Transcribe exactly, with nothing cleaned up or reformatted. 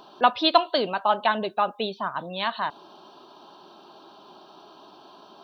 แล้วพี่ต้องตื่นมาตอนกลางดึกตอนตีสามเงี้ยค่ะ